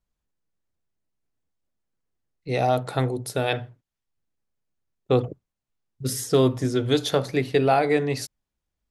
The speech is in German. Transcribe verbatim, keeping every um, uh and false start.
Ja, kann gut sein. Dort ist so diese wirtschaftliche Lage nicht so.